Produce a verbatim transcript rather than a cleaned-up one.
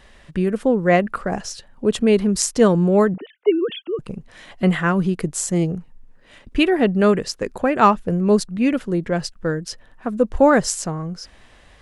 beautiful red crest, which made him still more distinguished looking, and how he could sing. Peter had noticed that quite often the most beautifully dressed birds have the poorest songs.